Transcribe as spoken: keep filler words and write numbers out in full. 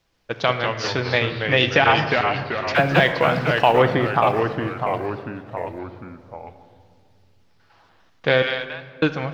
专门吃哪哪一家川菜馆，跑过去跑过去跑过去跑过去跑。对对对，这怎么